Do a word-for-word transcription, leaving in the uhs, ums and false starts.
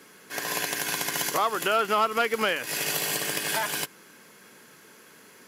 Robert does know how to make a mess.